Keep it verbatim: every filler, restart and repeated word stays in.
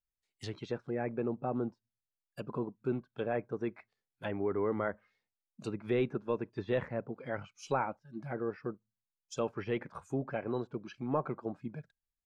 is dat je zegt van ja, ik ben op een bepaald moment, heb ik ook een punt bereikt dat ik, mijn woorden hoor, maar dat ik weet dat wat ik te zeggen heb ook ergens op slaat. En daardoor een soort zelfverzekerd gevoel krijg. En dan is het ook misschien makkelijker om feedback te